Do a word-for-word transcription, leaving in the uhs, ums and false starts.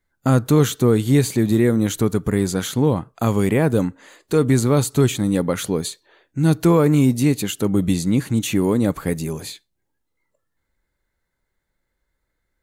А то, что если в деревне что-то произошло, а вы рядом, то без вас точно не обошлось. На то они и дети, чтобы без них ничего не обходилось.